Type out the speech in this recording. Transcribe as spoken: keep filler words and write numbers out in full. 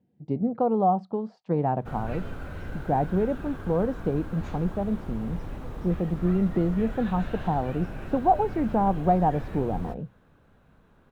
didn't go to law school straight out of college. He graduated from Florida State in twenty seventeen with a degree in business and hospitality. So what was your job right out of school, Emily?